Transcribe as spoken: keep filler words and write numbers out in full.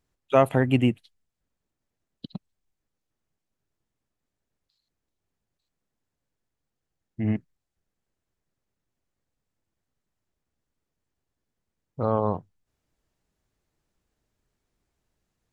تعرف حاجات جديدة. مم. اه.